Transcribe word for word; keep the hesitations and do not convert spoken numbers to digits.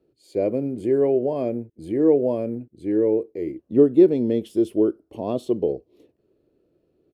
seven zero one, zero one zero eight. Your giving makes this work possible.